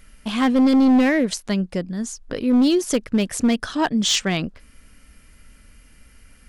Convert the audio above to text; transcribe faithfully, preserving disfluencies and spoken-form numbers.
I haven't any nerves, thank goodness, but your music makes my cotton shrink.